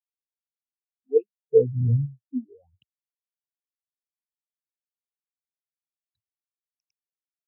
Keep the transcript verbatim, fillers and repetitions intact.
Wait for the end of the year.